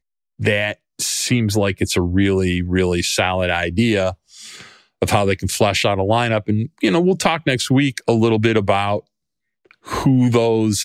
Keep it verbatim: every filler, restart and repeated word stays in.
that seems like it's a really, really solid idea of how they can flesh out a lineup. And, you know, we'll talk next week a little bit about who those